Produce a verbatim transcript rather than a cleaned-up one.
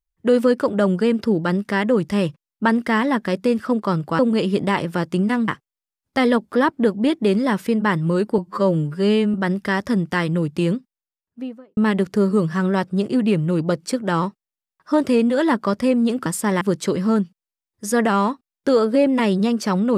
Đối với cộng đồng game thủ bắn cá đổi thẻ, bắn cá là cái tên không còn quá công nghệ hiện đại và tính năng ạ. Tài Lộc Club được biết đến là phiên bản mới của cổng game bắn cá thần tài nổi tiếng. Vì vậy mà được thừa hưởng hàng loạt những ưu điểm nổi bật trước đó. Hơn thế nữa là có thêm những cá xa lạ vượt trội hơn. Do đó, tựa game này nhanh chóng nổi